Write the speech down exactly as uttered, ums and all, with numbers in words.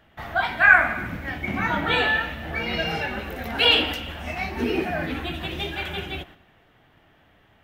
Good girl. Come on, win. Win.